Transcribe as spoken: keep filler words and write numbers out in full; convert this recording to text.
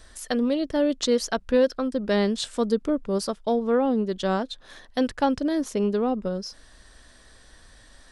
and military chiefs appeared on the bench for the purpose of overawing the judge and countenancing the robbers.